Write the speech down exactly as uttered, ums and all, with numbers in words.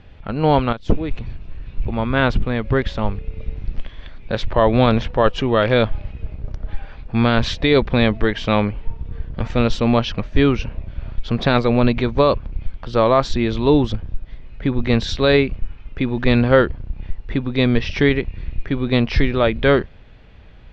I know I'm not tweaking, but my mind's playing bricks on me. That's part one. That's part two right here. My mind's still playing bricks on me. I'm feeling so much confusion. Sometimes I want to give up, because all I see is losing. People getting slayed, people getting hurt, people getting mistreated, people getting treated like dirt.